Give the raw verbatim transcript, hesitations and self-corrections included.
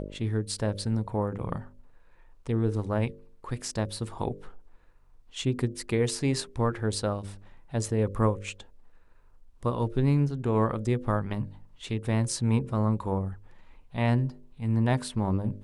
She heard steps in the corridor. They were the light, quick steps of hope. She could scarcely support herself as they approached. But opening the door of the apartment, she advanced to meet Valancourt, and, in the next moment,